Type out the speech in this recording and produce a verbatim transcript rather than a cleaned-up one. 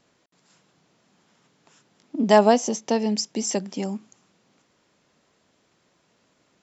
давай составим список дел